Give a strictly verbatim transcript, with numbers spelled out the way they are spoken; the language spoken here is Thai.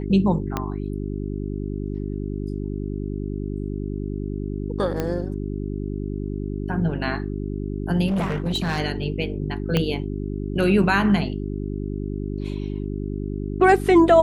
มีผมน้อยตามหนูนะตอนนี้หนูเป็นผู้ชายตอนนี้เป็นนักเรียนหนูอยู่บ้านไหนกริฟฟินดอร์